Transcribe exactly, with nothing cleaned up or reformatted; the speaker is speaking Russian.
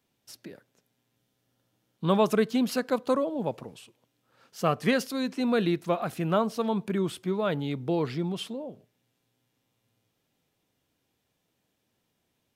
аспект. Но возвратимся ко второму вопросу. Соответствует ли молитва о финансовом преуспевании Божьему Слову?